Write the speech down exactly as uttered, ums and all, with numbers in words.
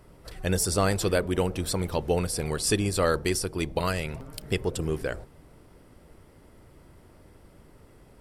And it's designed so that we don't do something called bonusing, where cities are basically buying people to move there.